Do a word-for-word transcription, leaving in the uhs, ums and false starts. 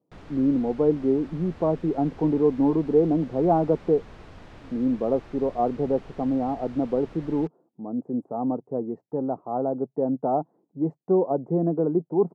ನೀನು ಮೊಬೈಲ್ಗೆ ಈ ಪಾಟಿ ಅಂಟ್ಕೊಂಡಿರೋದು ನೋಡಿದ್ರೆ ನಂಗೆ ಭಯ ಆಗತ್ತೆ. ನೀನು ಬಳಸ್ತಿರೋ ಅರ್ಧದಷ್ಟು ಸಮಯ ಅದನ್ನ ಬಳಸಿದ್ರು ಮನಸ್ಸಿನ ಸಾಮರ್ಥ್ಯ ಎಷ್ಟೆಲ್ಲ ಹಾಳಾಗುತ್ತೆ ಅಂತ ಎಷ್ಟೋ ಅಧ್ಯಯನಗಳಲ್ಲಿ ತೋರಿಸ್ಕೊಟ್ಟಿದೆ.